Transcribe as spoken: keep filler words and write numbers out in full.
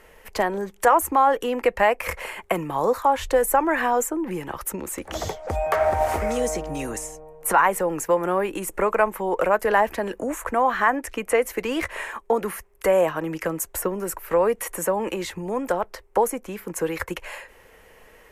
Channel das Mal im Gepäck. Ein Malkasten, Summerhouse und Weihnachtsmusik. Music News. Zwei Songs, die wir neu ins Programm von Radio Live Channel aufgenommen haben, gibt es jetzt für dich. Und auf den habe ich mich ganz besonders gefreut. Der Song ist Mundart, positiv und so richtig